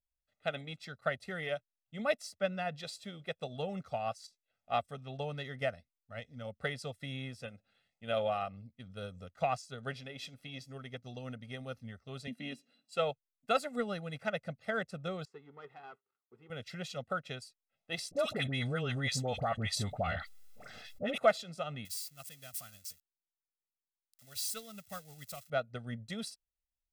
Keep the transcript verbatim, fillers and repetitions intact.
kind of meets your criteria, you might spend that just to get the loan costs uh, for the loan that you're getting, right? You know, appraisal fees and, you know, um, the, the costs, the origination fees in order to get the loan to begin with and your closing fees. So it doesn't really, when you kind of compare it to those that you might have with even a traditional purchase, they still can be really reasonable properties to acquire. Any questions on these? Nothing down financing. And we're still in the part where we talk about the reduced